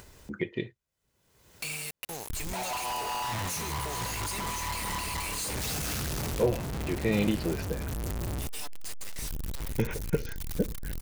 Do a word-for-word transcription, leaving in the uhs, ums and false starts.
向けて。えーと、自分が中高大全部受験を経験してる。お、受験エリートですね。